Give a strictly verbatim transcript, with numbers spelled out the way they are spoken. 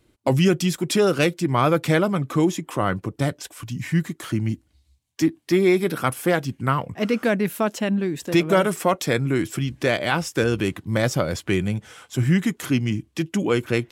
Og vi har diskuteret rigtig meget, hvad kalder man cozy crime på dansk, fordi hyggekrimi, det, det er ikke et retfærdigt navn. Ja, det gør det for tandløst? Det gør det for tandløst, fordi der er stadigvæk masser af spænding. Så hyggekrimi, det dur ikke rigtigt.